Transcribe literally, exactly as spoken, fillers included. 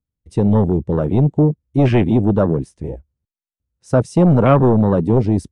новую половинку и живи в удовольствие. Совсем нравы у молодежи испортились.